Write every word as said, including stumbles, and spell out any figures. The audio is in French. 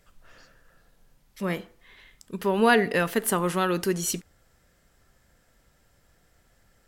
Ouais. Pour moi, en fait, ça rejoint l'autodiscipline.